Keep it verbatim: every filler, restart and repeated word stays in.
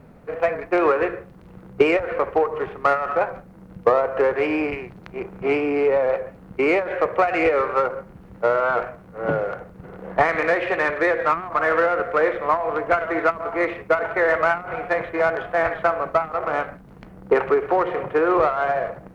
Nothing to do with it. He is for Fortress America, but uh, he he he, uh, he is for plenty of uh, uh, uh, ammunition in Vietnam and every other place. As long as we got these obligations, got to carry them out. And he thinks he understands something about them, and if we force him to, I